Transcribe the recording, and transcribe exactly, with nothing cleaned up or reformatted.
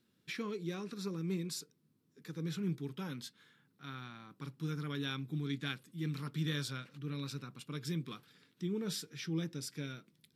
Això hi ha altres elements que també són importants eh, per poder treballar amb comoditat i amb rapidesa durant les etapes. Per exemple, tinc unes xuletes que